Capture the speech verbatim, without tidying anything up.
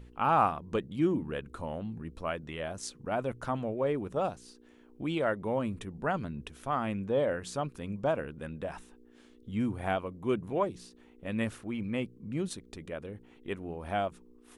"Ah, but you, Redcomb," replied the ass, "rather come away with us. We are going to Bremen to find there something better than death. You have a good voice, and if we make music together, it will have